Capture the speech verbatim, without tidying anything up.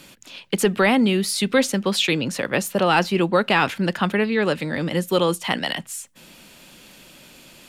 It's a brand new, super simple streaming service that allows you to work out from the comfort of your living room in as little as ten minutes.